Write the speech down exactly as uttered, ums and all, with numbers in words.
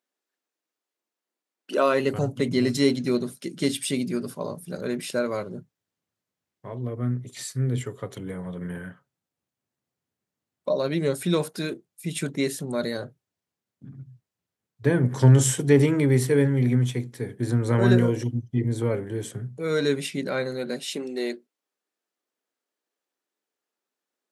Bir aile Ben komple bilmiyorum. geleceğe gidiyordu, ge- geçmişe gidiyordu falan filan. Öyle bir şeyler vardı. Vallahi ben ikisini de çok hatırlayamadım ya. Vallahi bilmiyorum. Phil of the Future diyesim var ya. Değil mi? Konusu dediğin gibi ise benim ilgimi çekti. Bizim zaman Öyle yolculuğu şeyimiz var biliyorsun. öyle bir şeydi aynen öyle. Şimdi